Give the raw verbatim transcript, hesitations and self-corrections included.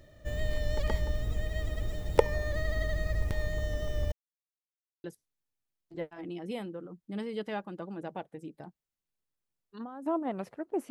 Ya venía haciéndolo. Yo no sé si yo te había contado como esa partecita. Más o menos, creo que sí.